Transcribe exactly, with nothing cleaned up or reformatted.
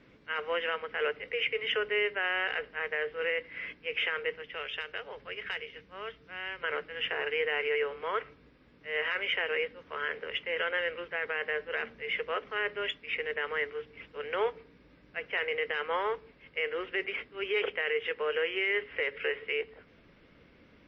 امواج و متلاطم پیش بینی شده و از بعد از ظهر یک شنبه تا چهارشنبه آبهای خلیج فارس و مناطق شرقی دریای عمان همین شرایط رو خواهند داشت. تهران هم امروز در بعد از ظهر افزایش باد خواهد داشت. بیشتر دما امروز بیست و نه و کمین دما امروز به بیست و یک درجه بالای صفر رسید.